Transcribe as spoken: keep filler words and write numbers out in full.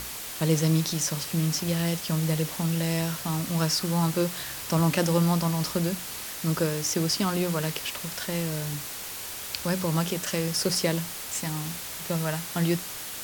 Enfin, les amis qui sortent fumer une cigarette, qui ont envie d'aller prendre l'air. Enfin, on reste souvent un peu dans l'encadrement, dans l'entre-deux. Donc euh, c'est aussi un lieu voilà, que je trouve très... Euh, ouais, pour moi, qui est très social. C'est un, voilà, un lieu